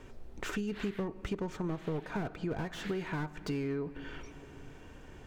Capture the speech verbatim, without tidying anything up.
feed people people from a full cup. You actually have to